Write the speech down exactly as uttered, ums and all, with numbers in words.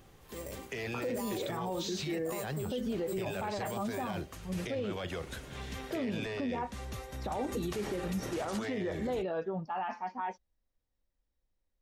Él estuvo siete años en la Reserva Federal en Nueva York. 更更加着迷这些东西，而不是人类的这种打打杀杀。